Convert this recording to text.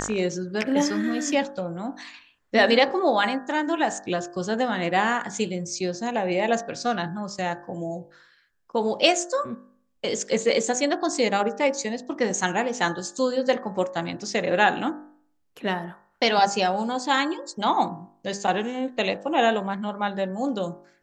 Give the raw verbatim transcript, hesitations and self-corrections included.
Sí, eso es, ver- eso es muy Claro. cierto, ¿no? O sea, mira cómo van entrando las, las cosas de manera silenciosa a la vida de las personas, ¿no? O sea, como, como esto es- es- está siendo considerado ahorita adicciones porque se están realizando estudios del comportamiento cerebral, ¿no? Claro. Pero hacía unos años, no, estar en el teléfono era lo más normal del mundo.